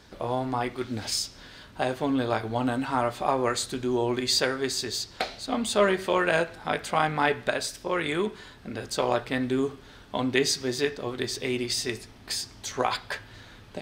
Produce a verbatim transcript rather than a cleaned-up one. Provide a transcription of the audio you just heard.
Oh my goodness, I have only like one and a half hours to do all these services. So I'm sorry for that. I try my best for you, and that's all I can do on this visit of this eighty-six truck.